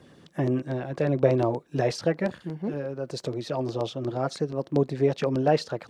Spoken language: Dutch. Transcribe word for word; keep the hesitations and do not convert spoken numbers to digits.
En uh, uiteindelijk ben je nou lijsttrekker. Mm-hmm. Uh, dat is toch iets anders dan een raadslid. Wat motiveert je om een lijsttrekker